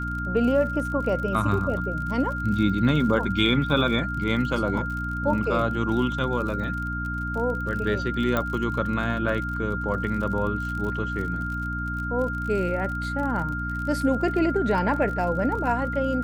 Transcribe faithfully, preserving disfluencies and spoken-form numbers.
Billiard किसको कहते हैं, हाँ इसी हाँ को हाँ कहते हैं, है ना? जी जी नहीं, बट ओके गेम्स अलग है, गेम्स अलग है, अच्छा ओके उनका जो रूल्स है वो अलग है, बट ओके बेसिकली आपको जो करना है लाइक पॉटिंग द बॉल्स वो तो सेम है। ओके अच्छा, तो स्नूकर के लिए तो जाना पड़ता होगा ना बाहर कहीं